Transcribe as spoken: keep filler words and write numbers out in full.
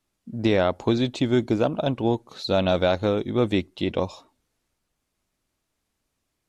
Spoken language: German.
Der positive Gesamteindruck seiner Werke überwiegt jedoch.